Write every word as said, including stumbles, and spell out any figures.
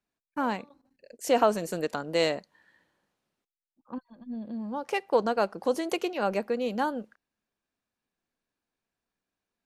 はい。シェアハウスに住んでたんで、うんうんうん。まあ結構長く、個人的には逆になん、